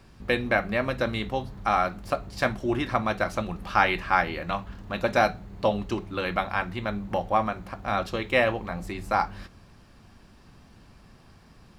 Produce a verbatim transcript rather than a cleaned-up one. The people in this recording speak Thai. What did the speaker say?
เป็นแบบนี้มันจะมีพวกแชมพูที่ทำมาจากสมุนไพรไทยอ่ะเนาะมันก็จะตรงจุดเลยบางอันที่มันบอกว่ามันช่วยแก้พวกหนังศีรษะ